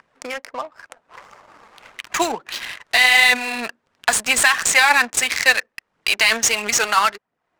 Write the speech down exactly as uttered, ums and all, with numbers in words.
nie gemacht? Puh, ähm, also die sechs Jahre haben sicher in dem Sinn wie so eine Art